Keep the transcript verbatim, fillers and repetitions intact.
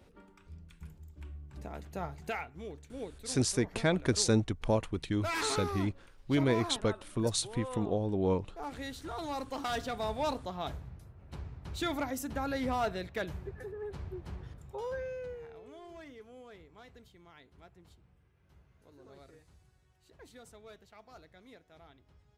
Since they can't consent to part with you, said he, we may expect philosophy from all the world. شوف راح يسد علي هذا الكلب. موي موي ما تمشي معي ما تمشي والله. لو شنو شو سويت؟ ايش عبالك امير تراني؟